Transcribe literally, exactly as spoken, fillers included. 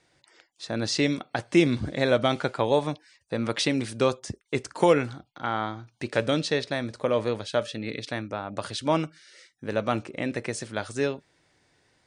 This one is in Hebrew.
שאנשים עטים אל הבנק הקרוב, והם מבקשים לפדות את כל הפיקדון שיש להם, את כל העובר ושב שיש להם בחשבון, ולבנק אין את הכסף להחזיר.